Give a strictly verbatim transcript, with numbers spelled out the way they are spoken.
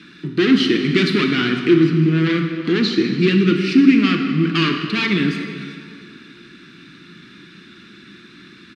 bullshit. And guess what, guys? It was more bullshit. He ended up shooting our, our protagonist